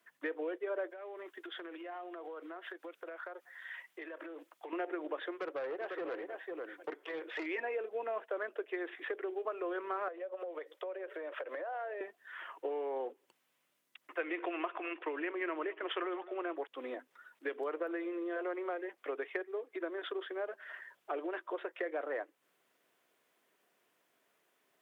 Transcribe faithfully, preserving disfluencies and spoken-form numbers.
de poder llevar a cabo una institucionalidad, una gobernanza y poder trabajar en la, con una preocupación verdadera hacia la arena. Porque si bien hay algunos estamentos que sí se preocupan, lo ven más allá como vectores de enfermedades o también como más como un problema y una molestia, nosotros lo vemos como una oportunidad de poder darle dignidad a los animales, protegerlos y también solucionar algunas cosas que acarrean.